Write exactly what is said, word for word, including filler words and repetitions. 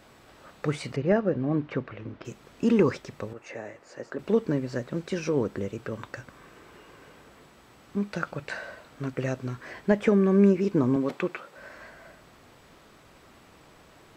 Пусть и дырявый, но он тепленький. И легкий получается. Если плотно вязать, он тяжелый для ребенка. Вот так вот наглядно. На темном не видно, но вот тут